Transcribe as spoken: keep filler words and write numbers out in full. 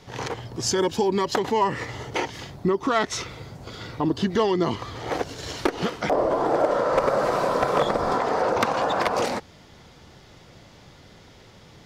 The setup's holding up so far. No cracks. I'm gonna keep going though.